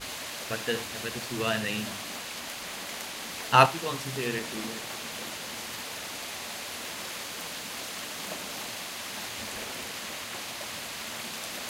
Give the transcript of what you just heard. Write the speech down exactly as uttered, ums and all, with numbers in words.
But हमें तो सुबह नहीं। आपकी कौन सी फेवरेट चीज़ है?